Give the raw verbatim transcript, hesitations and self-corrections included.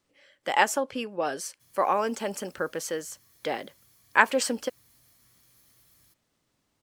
The S L P was, for all intents and purposes, dead. After some t-